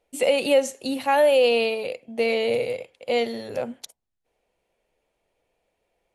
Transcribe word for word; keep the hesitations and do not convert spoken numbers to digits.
Sí, y es hija de, de el,